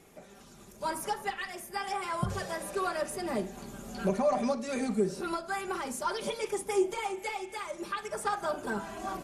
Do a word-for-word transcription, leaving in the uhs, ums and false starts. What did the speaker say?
وانسكف عن إسرائيل وقت أسكو ونفسناي. بكور حمد يحيي كويس. حمد ضي ما هيس. هذا الحين كستي داي داي داي محادك صادمتها.